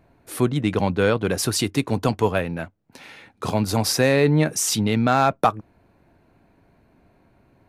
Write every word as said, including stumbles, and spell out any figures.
Folie des grandeurs de la société contemporaine. Grandes enseignes, cinéma, parcs